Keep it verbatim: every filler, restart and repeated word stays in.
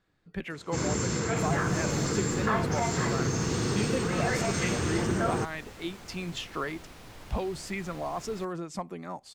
pitchers go more than five and a half, six innings most of the time. Do you think that's the main reason behind eighteen straight postseason losses, or is it something else?